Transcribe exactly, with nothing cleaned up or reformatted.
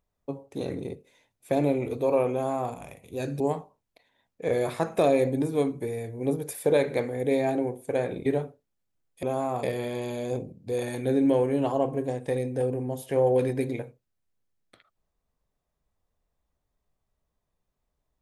يعني فعلا الإدارة لها يد. آه، حتى بالنسبة ب- بمناسبة الفرق الجماهيرية يعني والفرق الكبيرة، لا آه، ده نادي المقاولين العرب رجع تاني الدوري المصري هو وادي دجلة.